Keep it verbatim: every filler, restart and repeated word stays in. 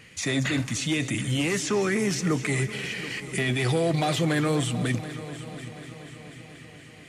seis veintisiete, y eso es lo que eh, dejó más o menos